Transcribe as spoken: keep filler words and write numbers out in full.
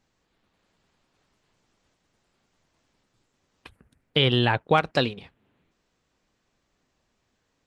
En la cuarta línea.